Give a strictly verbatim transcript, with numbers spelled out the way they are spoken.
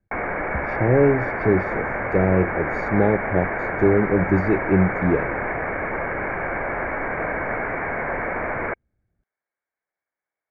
Charles Joseph died of smallpox during a visit in Vienna.